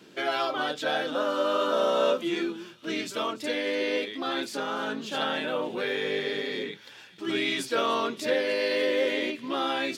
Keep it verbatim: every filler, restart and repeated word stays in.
How much I love you. Please don't take my sunshine away. Please don't take my